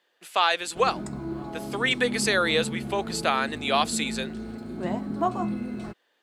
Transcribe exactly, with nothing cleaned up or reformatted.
five as well. The three biggest areas we focused on in the off-season. 왜? 먹어.